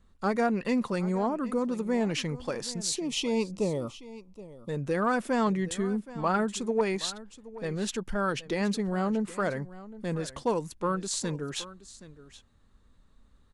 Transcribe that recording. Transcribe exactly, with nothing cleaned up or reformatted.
I got an inkling you ought to go to the vanishing place and see if she ain't there. And there I found you two, mired to the waist, and Mister Parrish dancing round and fretting, and his clothes burned to cinders.